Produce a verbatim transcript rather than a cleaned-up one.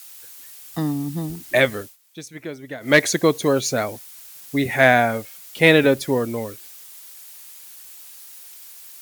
mm-hmm. ever. Just because we got Mexico to our south, we have Canada to our north.